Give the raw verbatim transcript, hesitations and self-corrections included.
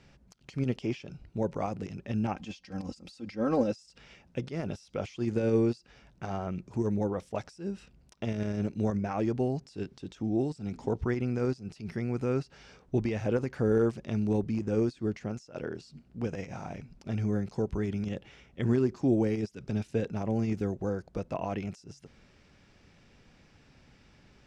communication more broadly, and, and not just journalism. So journalists, again, especially those um, who are more reflexive and more malleable to, to tools and incorporating those and tinkering with those, will be ahead of the curve and will be those who are trendsetters with A I and who are incorporating it in really cool ways that benefit not only their work, but the audiences.